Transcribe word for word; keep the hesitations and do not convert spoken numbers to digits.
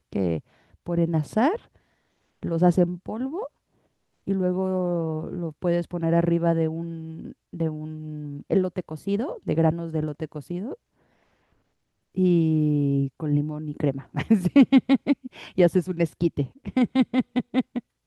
que por enazar los hacen polvo y luego lo puedes poner arriba de un, de un elote cocido, de granos de elote cocido y con limón y crema. Sí. Y haces un esquite.